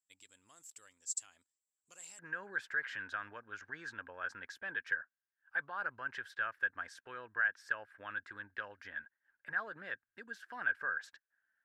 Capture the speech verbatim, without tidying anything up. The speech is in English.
a given month during this time, but I had no restrictions on what was reasonable as an expenditure. I bought a bunch of stuff that my spoiled brat self wanted to indulge in, and I'll admit, it was fun at first.